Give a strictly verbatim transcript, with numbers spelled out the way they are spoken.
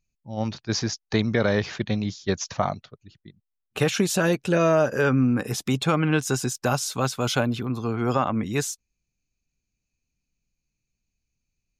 Und das ist der Bereich, für den ich jetzt verantwortlich bin. Cash Recycler, ähm, S B-Terminals, das ist das, was wahrscheinlich unsere Hörer am ehesten